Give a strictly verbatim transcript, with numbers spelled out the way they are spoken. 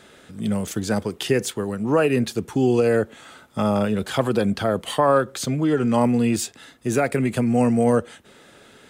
You know, for example, Kits, where it went right into the pool there, uh, you know, covered that entire park. Some weird anomalies. Is that going to become more and more?